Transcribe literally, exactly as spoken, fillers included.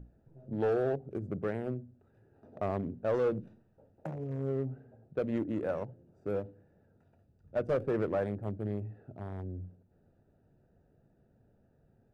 Lowell is the brand. Um, L O W E L. So that's our favorite lighting company. Um,